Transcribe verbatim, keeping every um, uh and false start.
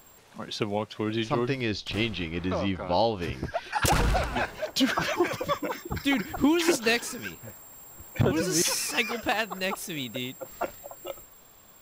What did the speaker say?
Alright, so walk towards you, Jordan. Something is changing. It is oh, evolving. Dude. Dude, who is this next to me? Who is this psychopath next to me, dude?